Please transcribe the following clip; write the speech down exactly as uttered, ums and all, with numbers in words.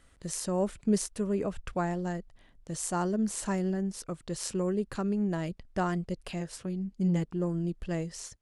the soft mystery of twilight, the solemn silence of the slowly coming night dawned at Catherine in that lonely place.